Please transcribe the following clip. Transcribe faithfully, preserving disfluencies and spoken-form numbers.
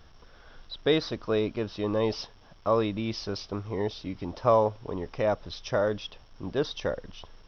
So basically it gives you a nice L E D system here so you can tell when your cap is charged and discharged.